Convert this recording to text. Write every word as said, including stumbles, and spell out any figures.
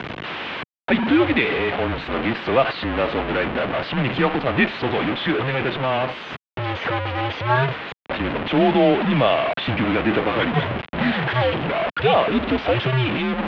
はい、というわけで、えー、本日のゲストはシンガーソングライターの芦峰きわ子さんです。どうぞよろしくお願いいたします。よろしくお願いします。芦峰さん、ちょうど今新曲が出たばかりです。はい。じゃあ、えっと最初に、えー